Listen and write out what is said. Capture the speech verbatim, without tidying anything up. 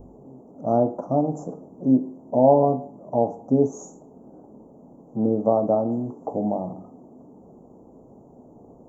I can't eat all of this Navratan Korma.